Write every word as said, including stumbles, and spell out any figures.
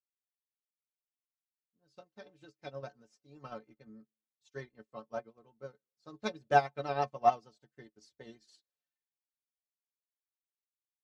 Sometimes just kind of letting the steam out, you can straighten your front leg a little bit. Sometimes backing off allows us to create the space